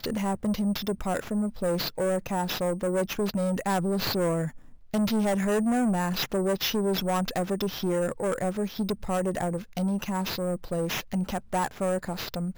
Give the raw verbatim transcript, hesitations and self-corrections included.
it happened him to depart from a place or a castle, the which was named Abblasoure. And he had heard no mass, the which he was wont ever to hear, or ever he departed out of any castle or place, and kept that for a custom.